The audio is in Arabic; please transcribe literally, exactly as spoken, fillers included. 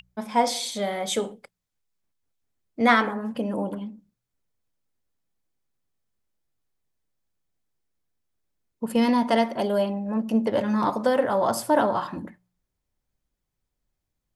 ما فيهاش آه، شوك. ناعمة ممكن نقول يعني. وفي منها ثلاث ألوان، ممكن تبقى لونها أخضر أو أصفر أو أحمر.